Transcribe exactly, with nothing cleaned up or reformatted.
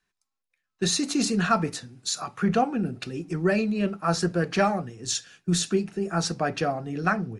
The city's inhabitants are predominantly Iranian Azerbaijanis who speak the Azerbaijani language.